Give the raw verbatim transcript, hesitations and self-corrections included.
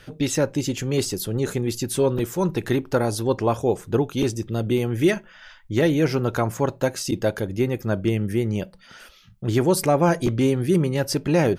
пятьдесят тысяч в месяц. У них инвестиционный фонд и крипторазвод лохов. Друг ездит на би эм вэ, я езжу на комфорт такси, так как денег на би эм вэ нет. Его слова и би эм вэ меня цепляют.